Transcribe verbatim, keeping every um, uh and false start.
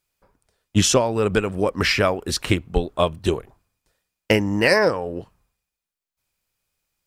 You saw a little bit of what Michelle is capable of doing. And now